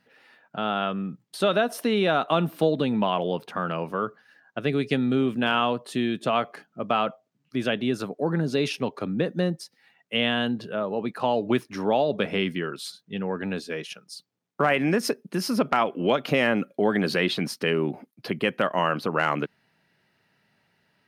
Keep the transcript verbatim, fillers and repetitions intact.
Um, so that's the uh, unfolding model of turnover. I think we can move now to talk about these ideas of organizational commitment and uh, what we call withdrawal behaviors in organizations. Right. And this this is about what can organizations do to get their arms around the